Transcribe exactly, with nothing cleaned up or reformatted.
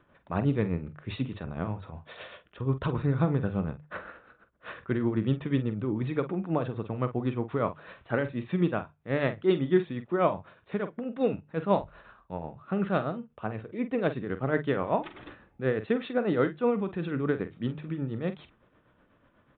많이 되는 그 시기잖아요. 그래서 좋다고 생각합니다, 저는. 그리고 우리 민투비님도 의지가 뿜뿜하셔서 정말 보기 좋고요. 잘할 수 있습니다. 예, 게임 이길 수 있고요. 체력 뿜뿜 해서 어, 항상 반에서 일 등 하시기를 바랄게요. 네, 체육 시간에 열정을 보태줄 노래들 민투비님의